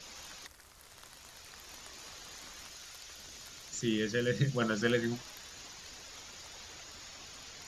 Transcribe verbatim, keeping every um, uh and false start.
Sí, ese le, bueno, ese le digo,